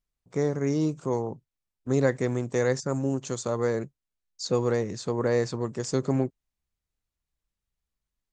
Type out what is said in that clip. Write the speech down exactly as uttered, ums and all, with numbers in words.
Qué rico. Mira que me interesa mucho saber sobre, sobre eso, porque eso es como